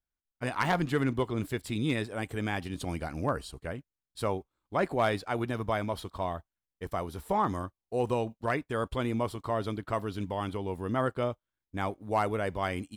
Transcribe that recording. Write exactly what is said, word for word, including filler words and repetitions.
I mean, I haven't driven in Brooklyn in fifteen years, and I can imagine it's only gotten worse, okay? So, likewise, I would never buy a muscle car if I was a farmer, although, right, there are plenty of muscle cars under covers in barns all over America. Now, why would I buy an